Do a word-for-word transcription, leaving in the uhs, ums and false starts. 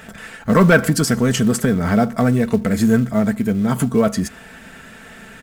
Robert Fico sa konečne dostane na hrad, ale nie ako prezident, ale taký ten nafúkovací